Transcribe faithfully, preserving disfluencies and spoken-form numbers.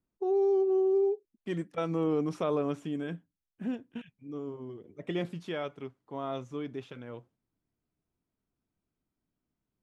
Uh, que ele tá no, no salão assim, né? No, naquele anfiteatro com a Zoe Deschanel.